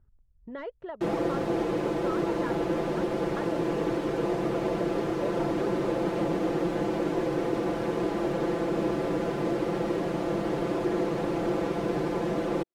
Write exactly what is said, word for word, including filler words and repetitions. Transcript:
night club